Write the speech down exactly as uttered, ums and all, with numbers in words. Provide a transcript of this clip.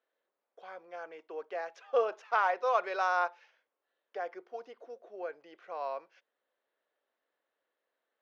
ความงามในตัวแกเฉิดฉายตลอดเวลาแกคือผู้ที่คู่ควรดีพร้อม